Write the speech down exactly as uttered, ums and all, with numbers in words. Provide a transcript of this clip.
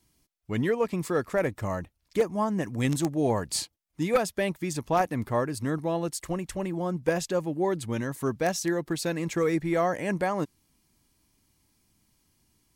When you're looking for a credit card, get one that wins awards. The U S Bank Visa Platinum Card is NerdWallet's twenty twenty-one Best of Awards winner for Best zero percent Intro A P R and Balance.